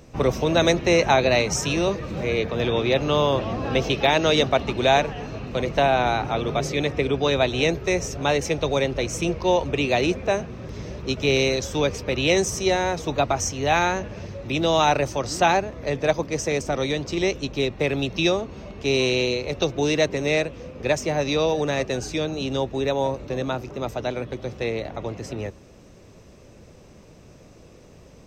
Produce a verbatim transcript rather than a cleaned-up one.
Profundamente agradecido eh, con el gobierno mexicano y en particular con esta agrupación, este grupo de valientes, más de ciento cuarenta y cinco brigadistas, y que su experiencia, su capacidad vino a reforzar el trabajo que se desarrolló en Chile y que permitió que esto pudiera tener, gracias a Dios, una detención y no pudiéramos tener más víctimas fatales respecto a este acontecimiento.